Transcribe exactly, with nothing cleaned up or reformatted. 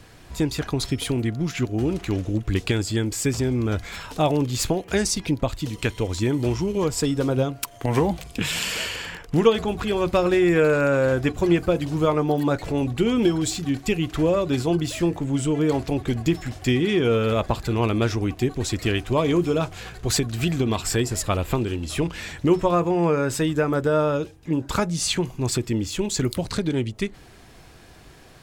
circonscription des Bouches-du-Rhône qui regroupe les quinzième, seizième arrondissements ainsi qu'une partie du quatorzième. Bonjour Saïd Hamada. Bonjour. Vous l'aurez compris, on va parler euh, des premiers pas du gouvernement Macron deux, mais aussi du territoire, des ambitions que vous aurez en tant que député euh, appartenant à la majorité pour ces territoires et au-delà pour cette ville de Marseille. Ça sera à la fin de l'émission. Mais auparavant, euh, Saïd Hamada, une tradition dans cette émission, c'est le portrait de l'invité.